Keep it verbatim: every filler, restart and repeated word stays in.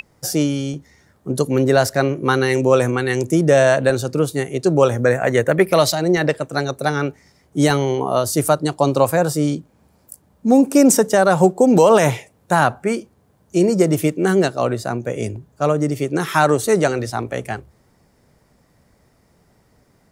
untuk menjelaskan mana yang boleh, mana yang tidak, dan seterusnya. Itu boleh-boleh aja. Tapi kalau seandainya ada keterangan-keterangan yang uh, sifatnya kontroversi, mungkin secara hukum boleh, tapi ini jadi fitnah nggak kalau disampaikan? Kalau jadi fitnah harusnya jangan disampaikan.